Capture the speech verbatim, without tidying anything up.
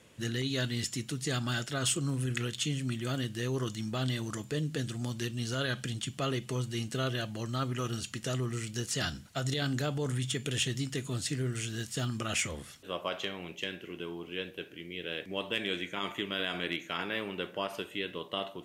de lei, iar instituția a mai atras unu virgulă cinci milioane de euro din bani europeni pentru modernizarea principalei post de intrare a bolnavilor în Spitalul Județean. Adrian Gabor, vicepreședinte Consiliului Județean Brașov. Va face un centru de urgentă primire modern, eu zic, ca în filmele americane, unde poate să fie dotat cu